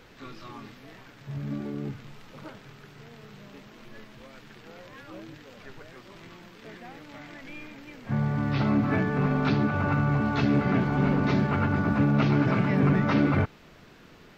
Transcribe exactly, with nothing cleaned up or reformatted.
Goes on.